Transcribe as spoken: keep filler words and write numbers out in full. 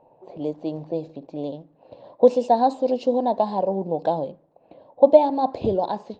tsheletseng tse fetileng. Ho hlisa ha Sorutsho hona ka hare ho noka ho beha maphelo a